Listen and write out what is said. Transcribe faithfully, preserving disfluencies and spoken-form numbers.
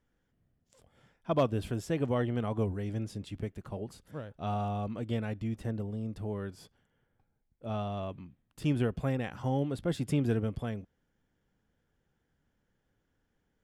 How about this? For the sake of argument, I'll go Ravens since you picked the Colts. Right. Um, again, I do tend to lean towards um, teams that are playing at home, especially teams that have been playing